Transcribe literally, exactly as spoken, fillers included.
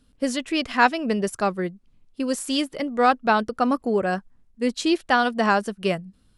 His retreat having been discovered, he was seized and brought bound to Kamakura, the chief town of the House of Gen.